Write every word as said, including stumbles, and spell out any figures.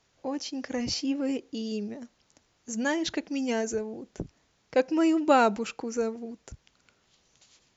Очень красивое имя. Знаешь, как меня зовут? Как мою бабушку зовут.